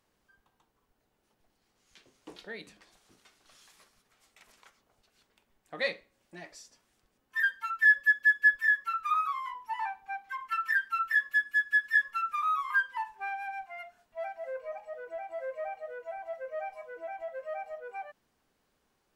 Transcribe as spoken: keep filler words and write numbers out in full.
Great. Okay, next.